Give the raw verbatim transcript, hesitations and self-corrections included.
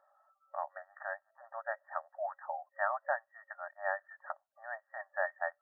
哦，每个人一定都在抢破头，想要占据这个 A I 市场，因为现在才